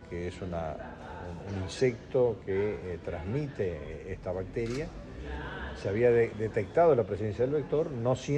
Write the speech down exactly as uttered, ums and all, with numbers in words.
que es una, un insecto que eh, transmite esta bacteria. Se había de, detectado la presencia del vector, no siendo